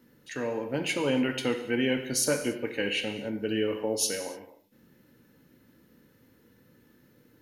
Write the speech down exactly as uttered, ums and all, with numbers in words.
Stroll eventually undertook video cassette duplication and video wholesaling.